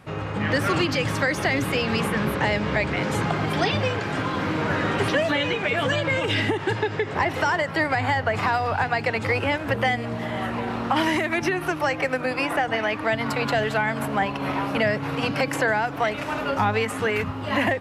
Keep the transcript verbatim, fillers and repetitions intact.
This will be Jake's first time seeing me since I'm pregnant. It's landing. It's landing. It's landing. Wait, hold on. I've thought it through my head, like how am I going to greet him? But then all the images of like in the movies how they like run into each other's arms and like, you know, he picks her up, like obviously